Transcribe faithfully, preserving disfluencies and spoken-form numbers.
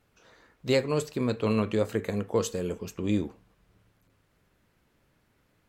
Διαγνώστηκε με το νοτιοαφρικανικό στέλεχος του ιού.